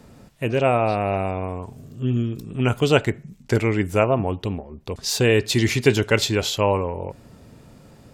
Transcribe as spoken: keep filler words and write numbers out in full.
ed era un, una cosa che terrorizzava molto molto. Se ci riuscite a giocarci da solo,